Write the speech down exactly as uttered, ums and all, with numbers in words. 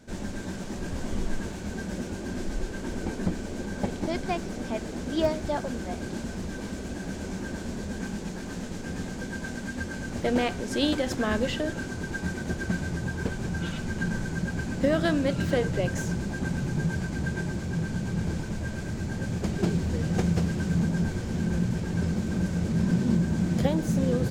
Filplex helfen wir der Umwelt. Bemerken Sie das Magische? Höre mit Filplex. Grenzenlos